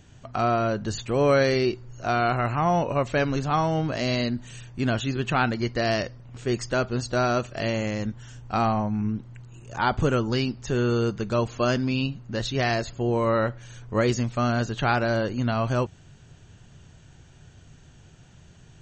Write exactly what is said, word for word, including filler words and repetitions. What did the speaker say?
uh destroyed uh her home, her family's home, and you know she's been trying to get that fixed up and stuff. And um I put a link to the GoFundMe that she has for raising funds to try to, you know, help